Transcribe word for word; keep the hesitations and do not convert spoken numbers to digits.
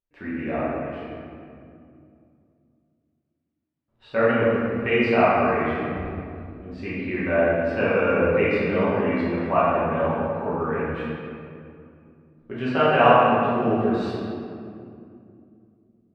three D automation. Starting with the face operation, you can see here that instead of a face mill, we're using a flathead mill, quarter inch, which is not the optimal tool for